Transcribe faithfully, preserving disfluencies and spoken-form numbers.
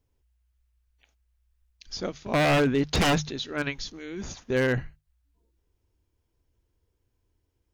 So far, the test is running smooth. There